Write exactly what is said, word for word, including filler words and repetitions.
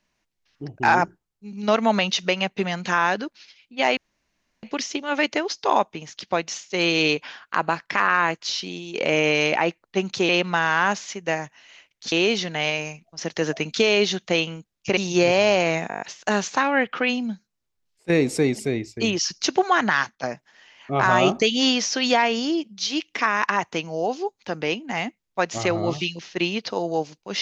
a- Uhum. normalmente bem apimentado. E aí por cima vai ter os toppings, que pode ser abacate, é, aí tem crema ácida, queijo, né? Com certeza tem queijo, tem Uhum. creme, a sour cream, Sei, sei, sei, sei. isso, tipo uma nata. Aí Aham, tem isso, e aí de cá, ah, tem ovo também, né? Pode ser o aham. ovinho frito ou o ovo